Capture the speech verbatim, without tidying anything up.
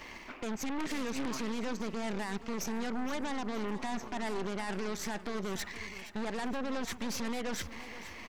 Pensemos en los prisioneros de guerra, que el Señor mueva la voluntad para liberarlos a todos. Y hablando de los prisioneros,